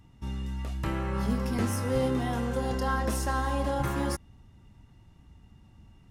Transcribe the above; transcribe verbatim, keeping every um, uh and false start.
You can swim in the dark side of your